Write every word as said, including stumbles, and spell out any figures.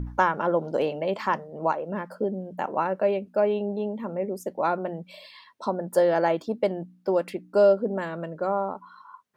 ตามอารมณ์ตัวเองได้ทันไวมากขึ้นแต่ว่าก็ยังก็ยิ่งยิ่งทำให้รู้สึกว่ามันพอมันเจออะไรที่เป็นตัว trigger ขึ้นมามันก็